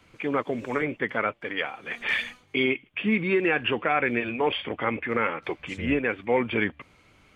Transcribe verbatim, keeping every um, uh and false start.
che è una componente caratteriale, e chi viene a giocare nel nostro campionato, chi sì. viene a svolgere il